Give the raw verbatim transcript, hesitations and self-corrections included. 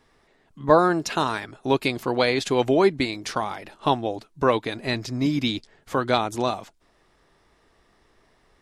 Burn time looking for ways to avoid being tried, humbled, broken, and needy for God's love.